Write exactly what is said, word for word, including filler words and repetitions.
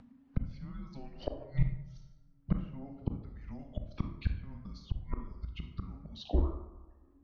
بسیاری از آنها نیز به شاه خادمی را گفتند که چرا دستور نداده جاده را باز کنند.